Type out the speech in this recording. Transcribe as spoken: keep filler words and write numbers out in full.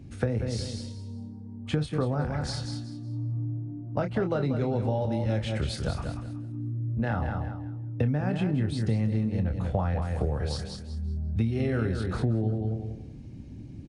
face. Just relax. Like you're letting go of all the extra stuff. Now, imagine you're standing in a quiet forest. The air is cool.